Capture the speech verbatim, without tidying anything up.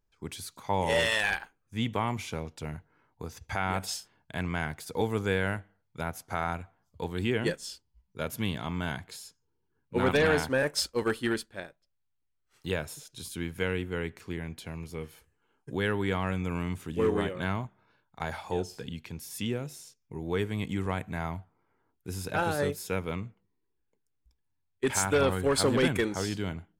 which is called yeah. The Bomb Shelter with Pat yes. and Max. Over there, that's Pat. Over here, yes, that's me. I'm Max. Over there Max. is Max. Over here is Pat. Yes, just to be very, very clear in terms of where we are in the room for you right are. now. I hope yes. that you can see us. We're waving at you right now. This is episode Hi. seven. It's Pat, the how Force how Awakens. How are you doing?